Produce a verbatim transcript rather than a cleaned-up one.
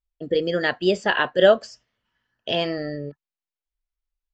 imprimir una pieza aprox en